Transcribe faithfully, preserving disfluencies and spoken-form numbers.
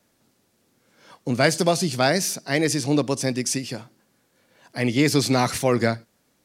Und weißt du, was ich weiß? Eines ist hundertprozentig sicher. Ein Jesus-Nachfolger